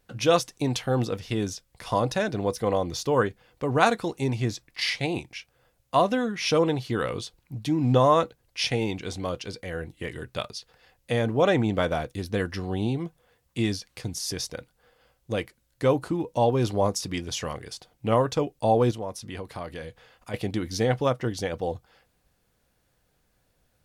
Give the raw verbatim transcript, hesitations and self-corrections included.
just in terms of his content and what's going on in the story, but radical in his change. Other shonen heroes do not change as much as Eren Yeager does. And what I mean by that is their dream is consistent. Like, Goku always wants to be the strongest. Naruto always wants to be Hokage. I can do example after example.